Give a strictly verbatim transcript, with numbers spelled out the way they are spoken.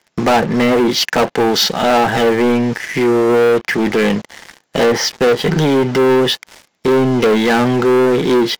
but married couples are having fewer children, especially those in the younger age